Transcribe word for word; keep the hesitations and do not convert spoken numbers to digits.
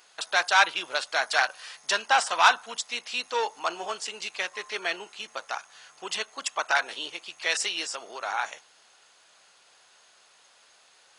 भ्रष्टाचार ही भ्रष्टाचार। जनता सवाल पूछती थी तो मनमोहन सिंह जी कहते थे मैनू की पता, मुझे कुछ पता नहीं है कि कैसे ये सब हो रहा है।